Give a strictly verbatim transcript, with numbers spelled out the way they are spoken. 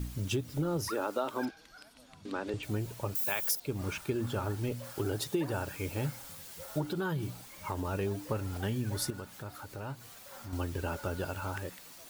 जितना ज़्यादा हम मैनेजमेंट और टैक्स के मुश्किल जाल में उलझते जा रहे हैं, उतना ही हमारे ऊपर नई मुसीबत का खतरा मंडराता जा रहा है।